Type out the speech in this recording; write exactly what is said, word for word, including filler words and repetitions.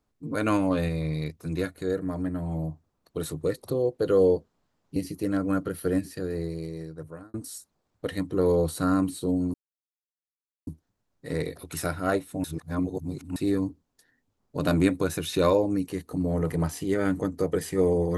Bueno, eh, tendrías que ver más o menos tu presupuesto, pero bien si tienes alguna preferencia de, de brands, por ejemplo, Samsung, eh, o quizás iPhone, ambos muy conocidos, o también puede ser Xiaomi, que es como lo que más se lleva en cuanto a precio